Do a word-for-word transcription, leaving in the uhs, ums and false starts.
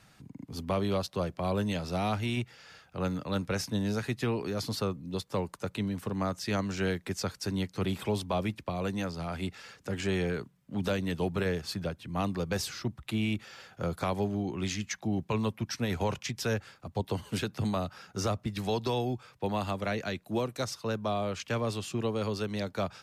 zbaví vás to aj pálenia záhy, len, len presne nezachytil. Ja som sa dostal k takým informáciám, že keď sa chce niekto rýchlo zbaviť pálenia záhy, takže je údajne dobré si dať mandle bez šupky, kávovú lyžičku plnotučnej horčice a potom, že to má zapiť vodou, pomáha vraj aj kôrka z chleba, šťava zo surového zemiaka,